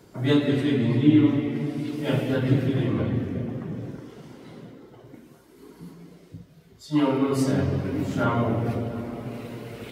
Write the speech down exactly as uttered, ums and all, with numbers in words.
Abbiate fede in Dio e abbiate fede in me. Signore, non sempre riusciamo